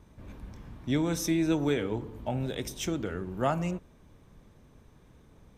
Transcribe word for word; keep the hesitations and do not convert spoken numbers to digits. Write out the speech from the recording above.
You will see the wheel on the extruder running